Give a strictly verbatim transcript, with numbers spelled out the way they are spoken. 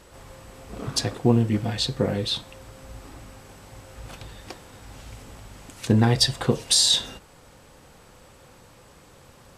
I'll take one of you by surprise. The Knight of Cups.